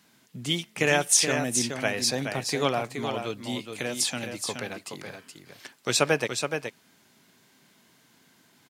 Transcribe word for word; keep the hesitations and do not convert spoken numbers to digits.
di creazione di impresa, in particolar modo di creazione di cooperative. Voi sapete, voi sapete